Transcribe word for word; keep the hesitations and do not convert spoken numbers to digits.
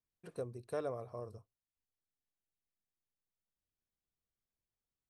كان بيتكلم على الحوار ده.